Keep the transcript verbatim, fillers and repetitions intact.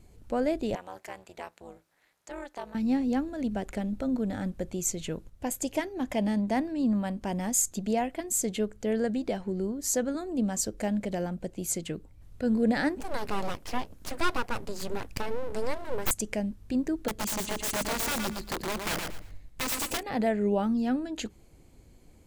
boleh diamalkan di dapur, terutamanya yang melibatkan penggunaan peti sejuk. Pastikan makanan dan minuman panas dibiarkan sejuk terlebih dahulu sebelum dimasukkan ke dalam peti sejuk. Penggunaan tenaga elektrik juga dapat dijimatkan dengan memastikan pintu peti sejuk sentiasa ditutup rapat. Pastikan ada ruang yang mencukupi